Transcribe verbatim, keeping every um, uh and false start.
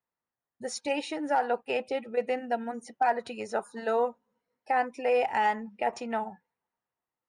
The stations are located within the municipalities of Laon, Cantlay and Gatineau.